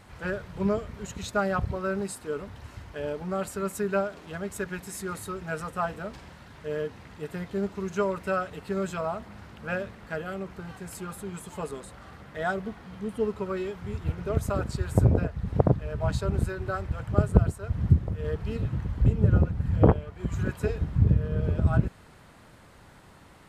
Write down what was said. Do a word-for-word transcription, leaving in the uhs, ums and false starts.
Ve bunu üç kişiden yapmalarını istiyorum. Bunlar sırasıyla Yemek Sepeti C E O'su Nevzat Aydın, Yeteneklerin kurucu ortağı Ekin Öcalan ve Kariyer nokta net'in C E O'su Yusuf Azoz. Eğer bu buz dolu kovayı bir yirmi dört saat içerisinde başların üzerinden dökmezlerse bir bin liralık bir ücreti alet